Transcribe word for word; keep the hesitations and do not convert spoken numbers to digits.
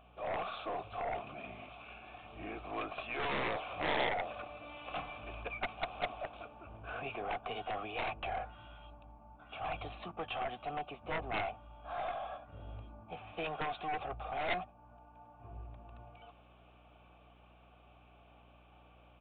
also told me it was your fault. Krieger updated the reactor. Tried to supercharge it to make his deadline. If Thing goes through with her plan,